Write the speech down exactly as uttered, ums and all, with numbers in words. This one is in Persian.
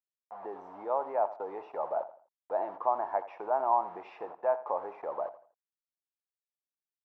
زیادی افزایش یابد و امکان هک شدن آن به شدت کاهش یابد.